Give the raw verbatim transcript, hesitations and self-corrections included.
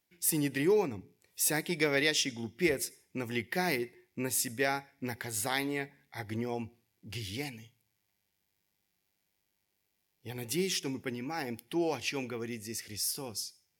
Синедрионом всякий говорящий глупец навлекает на себя наказание огнем гиены. Я надеюсь, что мы понимаем то, о чем говорит здесь Христос.